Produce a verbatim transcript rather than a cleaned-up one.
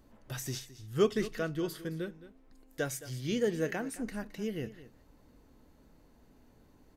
Was ich wirklich grandios finde, dass jeder dieser ganzen Charaktere